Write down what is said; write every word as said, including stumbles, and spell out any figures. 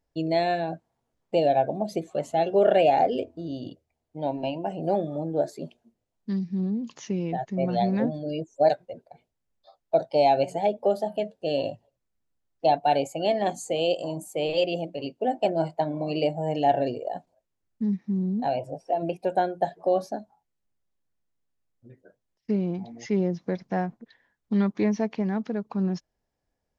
imagina de verdad como si fuese algo real y no me imagino un mundo así. Ujú, O sí, sea, ¿te sería algo imaginas? muy fuerte, pues, porque a veces hay cosas que, que, que aparecen en las se- en series, en películas que no están muy lejos de la realidad. Ujú, A veces se han visto tantas cosas. sí, sí, es verdad. Uno piensa que no, pero con